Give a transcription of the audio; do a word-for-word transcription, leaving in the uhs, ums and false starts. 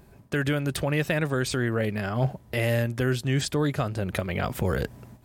they're doing the twentieth anniversary right now, and there's new story content coming out for it.